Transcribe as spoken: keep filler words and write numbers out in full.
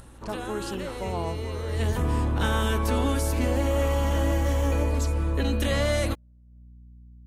Tapos in fall. A tus pies entrego